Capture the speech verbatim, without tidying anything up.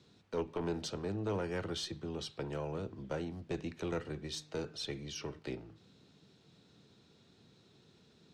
El començament de la Guerra Civil espanyola va impedir que la revista seguís sortint.